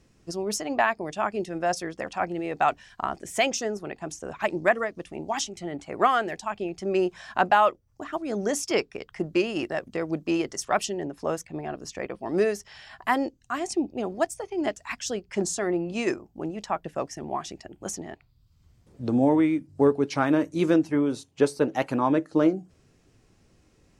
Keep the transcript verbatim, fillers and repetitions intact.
Because when we're sitting back and we're talking to investors, they're talking to me about uh, the sanctions when it comes to the heightened rhetoric between Washington and Tehran. They're talking to me about how realistic it could be that there would be a disruption in the flows coming out of the Strait of Hormuz. And I asked him, you know, what's the thing that's actually concerning you when you talk to folks in Washington? Listen in. The more we work with China, even through just an economic lane,